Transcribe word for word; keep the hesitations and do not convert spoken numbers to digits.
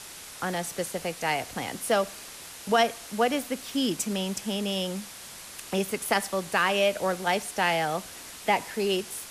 on a specific diet plan. So what what is the key to maintaining a successful diet or lifestyle that creates